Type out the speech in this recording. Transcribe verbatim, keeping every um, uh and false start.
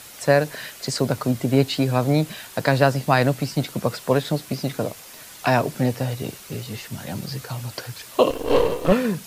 dcer, tři jsou takový ty větší, hlavní a každá z nich má jednu písničku, pak společnou písničku. A já úplně tehdy, ježišmarja, muzikál, no to je